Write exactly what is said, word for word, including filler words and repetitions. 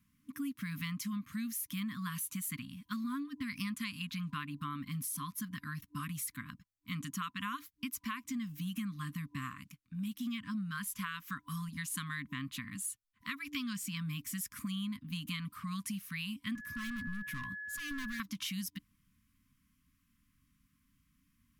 Proven to improve skin elasticity, along with their anti-aging body balm and Salts of the Earth body scrub. And to top it off, it's packed in a vegan leather bag, making it a must-have for all your summer adventures. Everything Osea makes is clean, vegan, cruelty-free, and climate neutral, so you never have to choose between